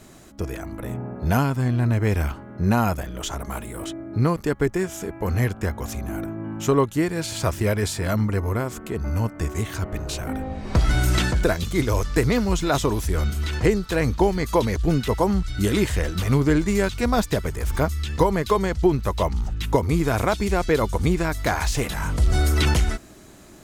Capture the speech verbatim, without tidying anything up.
de hambre. Nada en la nevera, nada en los armarios. No te apetece ponerte a cocinar. Solo quieres saciar ese hambre voraz que no te deja pensar. Tranquilo, tenemos la solución. Entra en come come punto com y elige el menú del día que más te apetezca. come come punto com. Comida rápida, pero comida casera.